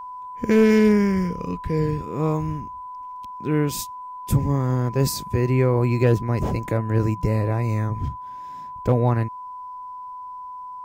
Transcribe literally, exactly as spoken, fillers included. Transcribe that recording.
Okay, um, there's, uh, this video, you guys might think I'm really dead. I am. Don't want to